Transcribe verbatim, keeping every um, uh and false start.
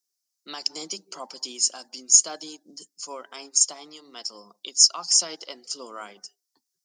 Magnetic properties have been studied for Einsteinium metal, its oxide and fluoride.